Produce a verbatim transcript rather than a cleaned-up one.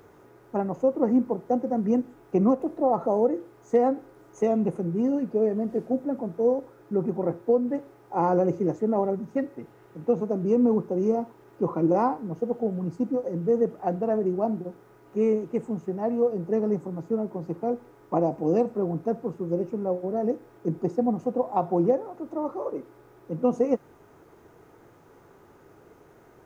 para nosotros es importante también que nuestros trabajadores sean, sean defendidos y que obviamente cumplan con todo lo que corresponde a la legislación laboral vigente. Entonces también me gustaría que ojalá nosotros como municipio, en vez de andar averiguando qué, qué funcionario entrega la información al concejal para poder preguntar por sus derechos laborales, empecemos nosotros a apoyar a nuestros trabajadores. Entonces,